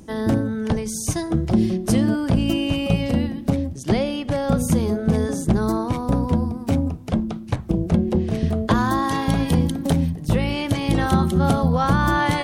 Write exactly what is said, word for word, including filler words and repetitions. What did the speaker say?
And listen to hear sleigh bells in the snow. I'm dreaming of a white